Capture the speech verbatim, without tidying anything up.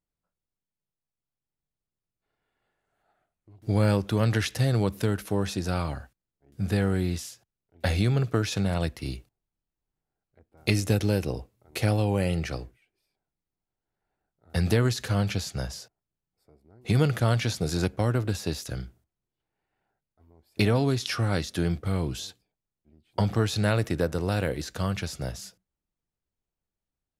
Well, to understand what third forces are, there is a human personality, is that little callow angel, and there is consciousness. Human consciousness is a part of the system. It always tries to impose on personality that the latter is consciousness.